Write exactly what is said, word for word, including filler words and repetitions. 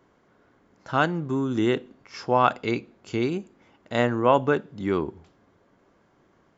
Tan Boo Liat Chua Ek Kay and Robert Yeo